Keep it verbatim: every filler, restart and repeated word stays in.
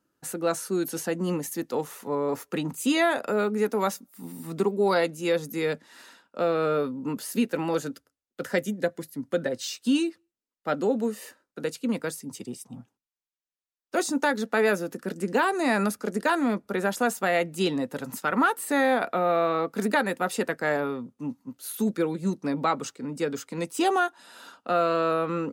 согласуется с одним из цветов в принте, где-то у вас в другой одежде. Свитер может подходить, допустим, под очки, под обувь. Под очки, мне кажется, интереснее. Точно так же повязывают и кардиганы, но с кардиганами произошла своя отдельная трансформация. Кардиганы — это вообще такая супер уютная бабушкина, дедушкина тема.